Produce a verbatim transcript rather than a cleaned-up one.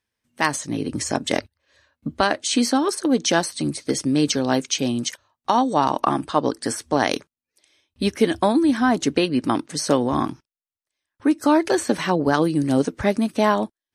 Fascinating subject. But she's also adjusting to this major life change, all while on public display. You can only hide your baby bump for so long. Regardless of how well you know the pregnant gal,